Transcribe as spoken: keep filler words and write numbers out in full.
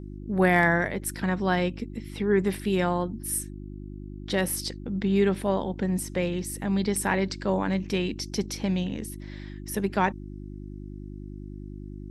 where it's kind of like through the fields, just beautiful open space. And we decided to go on a date to Timmy's. So we got